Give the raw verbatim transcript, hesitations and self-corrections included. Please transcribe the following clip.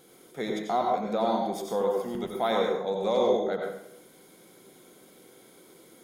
page up and down to scroll through the file, although I